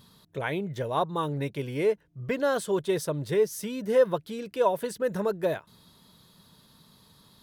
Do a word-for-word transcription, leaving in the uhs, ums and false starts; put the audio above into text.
Client जवाब माँगने के लिए बिना सोचे समझे सीधे वकील के ऑफ़िस में धमक गया।